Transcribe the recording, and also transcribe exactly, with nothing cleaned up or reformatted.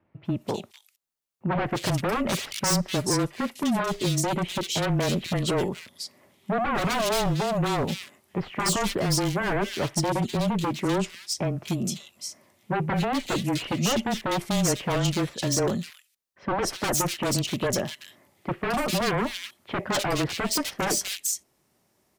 people. We have a combined experience of over fifty years in leadership and management roles. We know what I mean, we know the struggles and rewards of leading individuals and teams. We believe that you should not be facing your challenges alone. So let's start this journey together. To find out more, check out our respective sites